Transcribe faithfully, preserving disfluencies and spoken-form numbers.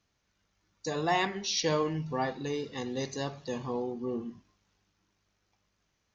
The lamp shone brightly and lit up the whole room.